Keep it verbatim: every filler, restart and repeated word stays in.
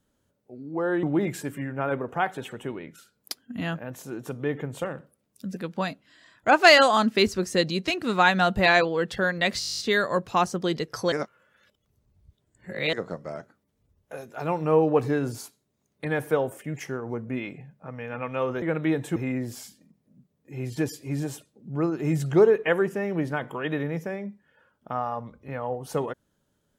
where are you weeks if you're not able to practice for two weeks? Yeah. And it's, it's a big concern. That's a good point. Raphael on Facebook said, do you think Vavae Malepeai will return next year or possibly declare? Yeah. I think he'll come back. I don't know what his N F L future would be. I mean, I don't know that he's going to be in two. He's he's just he's just really he's good at everything, but he's not great at anything. Um, you know, so